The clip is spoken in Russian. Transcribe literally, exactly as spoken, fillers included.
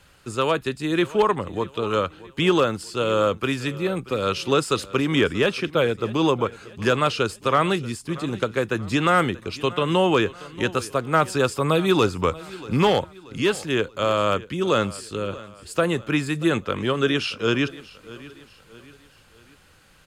реализовать эти реформы. Вот Пиленс президент, Шлессерс премьер. Я считаю, это было бы для нашей страны действительно какая-то динамика, что-то новое, и эта стагнация остановилась бы. Но если э, Пиленс э, станет президентом, и он решит... Реш...